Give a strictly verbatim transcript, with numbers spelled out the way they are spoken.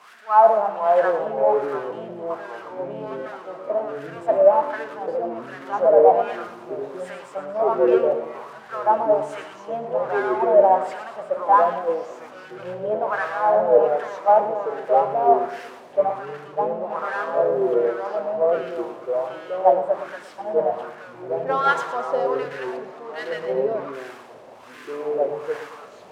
Cuadros, cuadros, esa que da para la se diseñó también un programa de seguimiento de cada una de las acciones que se están viviendo para cada uno de estos barrios que nos permitirán mejorar las organizaciones de la Rodas posee una infraestructura de deterioro.